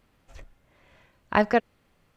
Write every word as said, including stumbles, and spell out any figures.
I've got